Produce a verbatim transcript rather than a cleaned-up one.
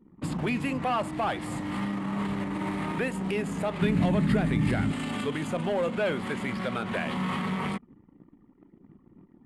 Squeezing past Spice. This is something of a traffic jam. There'll be some more of those this Easter Monday.